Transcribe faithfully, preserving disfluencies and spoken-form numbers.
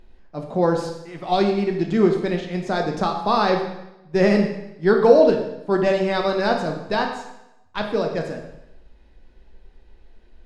Of course, if all you need him to do is finish inside the top five, then you're golden for Denny Hamlin. That's a that's I feel like that's a